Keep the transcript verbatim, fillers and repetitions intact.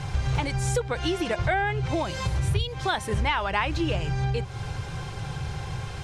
And it's super easy to earn points. Scene Plus is now at I G A. It's